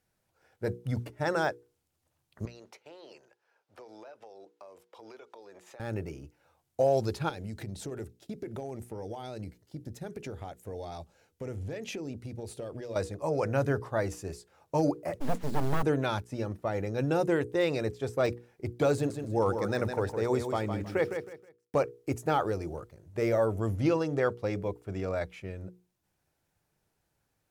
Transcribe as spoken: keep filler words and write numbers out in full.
that you cannot maintain the level of political insanity all the time. You can sort of keep it going for a while and you can keep the temperature hot for a while, but eventually people start realizing, oh, another crisis. Oh, this is another Nazi I'm fighting, another thing. And it's just like, it doesn't work. work. And then, of, and then course, of course, they always, they always find, find new tricks, tricks, but it's not really working. They are revealing their playbook for the election.